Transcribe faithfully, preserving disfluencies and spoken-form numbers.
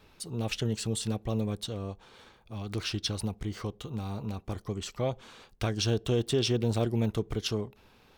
Návštevník si musí naplánovať dlhší čas na príchod na, na parkovisko. Takže to je tiež jeden z argumentov, prečo